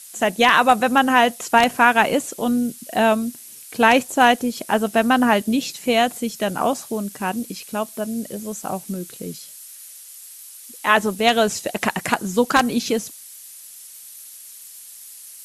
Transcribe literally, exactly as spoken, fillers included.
Ja, aber wenn man halt zwei Fahrer ist und ähm, gleichzeitig, also wenn man halt nicht fährt, sich dann ausruhen kann, ich glaube, dann ist es auch möglich. Also wäre es, so kann ich es